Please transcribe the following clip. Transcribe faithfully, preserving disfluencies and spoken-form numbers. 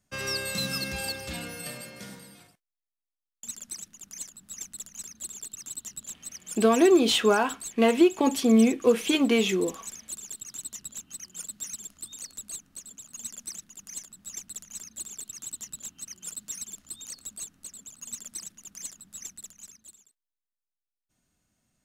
Dans le nichoir, la vie continue au fil des jours.